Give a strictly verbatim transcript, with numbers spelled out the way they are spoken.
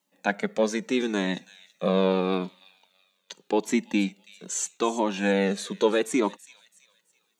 také pozitívne uh, pocity z toho, že sú to veci, o